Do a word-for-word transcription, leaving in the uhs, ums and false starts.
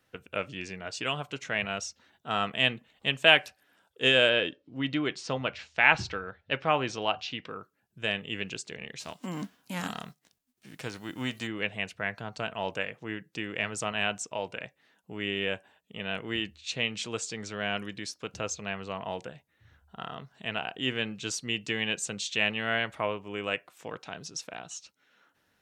of, of using us. You don't have to train us. Um, and in fact, uh, we do it so much faster. It probably is a lot cheaper than even just doing it yourself. Mm, yeah. Um, because we, we do enhanced brand content all day. We do Amazon ads all day. We, uh, you know, we change listings around. We do split tests on Amazon all day. Um, and I, even just me doing it since January, I'm probably like four times as fast.